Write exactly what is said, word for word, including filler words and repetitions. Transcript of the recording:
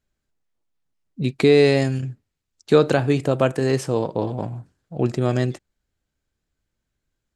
¿Y qué, qué otras has visto aparte de eso o últimamente?